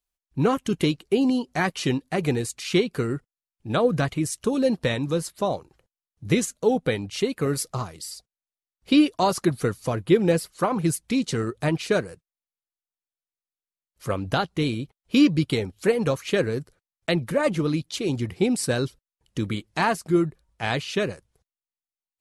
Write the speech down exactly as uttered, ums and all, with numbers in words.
not to take any action against Shaker now that his stolen pen was found. This opened Shaker's eyes. He asked for forgiveness from his teacher and Sharad. From that day, he became friend of Sharad and gradually changed himself to be as good as Sharad.